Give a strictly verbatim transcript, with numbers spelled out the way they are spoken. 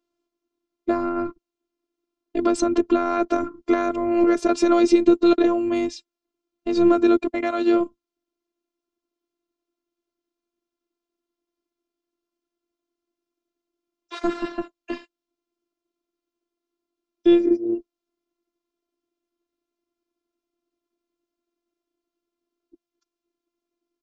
Ya, es bastante plata. Claro, gastarse novecientos dólares un mes. Eso es más de lo que me gano yo. Sí, sí, sí.